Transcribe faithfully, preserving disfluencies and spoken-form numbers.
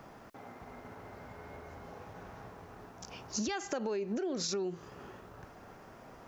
Я с тобой дружу.